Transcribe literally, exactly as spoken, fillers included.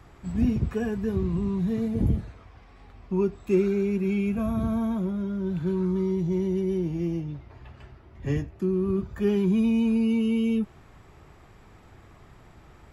बेकदम है वो तेरी राह में है, है तू कहीं